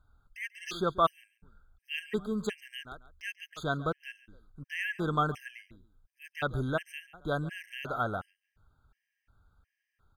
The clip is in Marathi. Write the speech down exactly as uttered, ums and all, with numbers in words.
निर्माण भिल्ला त्यांना आला.